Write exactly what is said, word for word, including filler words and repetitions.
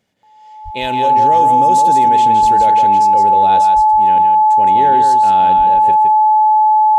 And what drove most of the emissions reductions over the last, you know, twenty years, uh,